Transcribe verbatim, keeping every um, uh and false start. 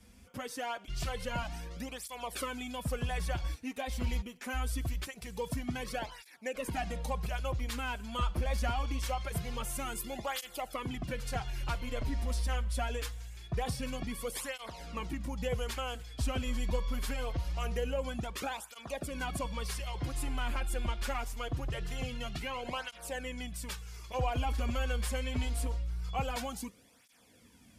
Pressure, I be treasure. Do this for my family, not for leisure. You guys really be clowns if you think you go feel measure. Niggas start the copy, I no be mad, my pleasure. All these rappers be my sons, Mumbai intra family picture. I be the people's champ, Charlie. That shit no be for sale. My people they remind, surely we go prevail. On the low in the past, I'm getting out of my shell. Putting my hats in my cross, might put the D in your girl. Man, I'm turning into. Oh, I love the man I'm turning into. All I want to